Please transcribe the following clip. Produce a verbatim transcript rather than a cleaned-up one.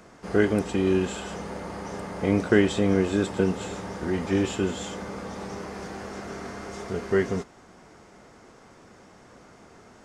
frequency is increasing resistance reduces the frequency.